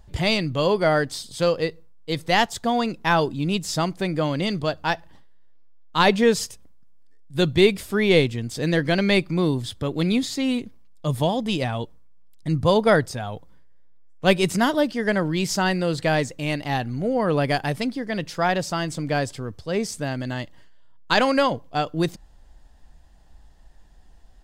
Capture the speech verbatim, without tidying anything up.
paying Bogaerts. So it, if that's going out, you need something going in. But I, I just, the big free agents, and they're going to make moves. But when you see Eovaldi out and Bogaerts out, like, it's not like you're going to re-sign those guys and add more. Like, I, I think you're going to try to sign some guys to replace them. And I, I don't know. Uh, with